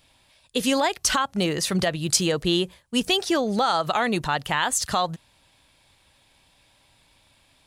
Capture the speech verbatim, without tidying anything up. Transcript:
If you like top news from W T O P, we think you'll love our new podcast called